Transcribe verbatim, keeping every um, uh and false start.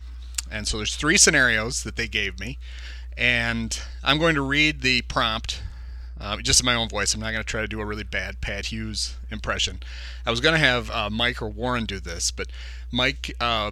And so there's three scenarios that they gave me, and I'm going to read the prompt uh, just in my own voice. I'm not going to try to do a really bad Pat Hughes impression. I was going to have uh, Mike or Warren do this, but Mike uh,